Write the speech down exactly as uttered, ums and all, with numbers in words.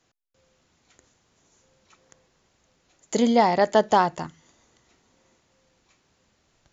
стреляй рататата